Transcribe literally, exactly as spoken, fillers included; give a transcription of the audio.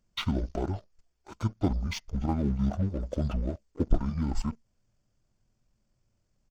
Si del pare, aquest permís podrà gaudir-lo el cònjuge o parella de fet.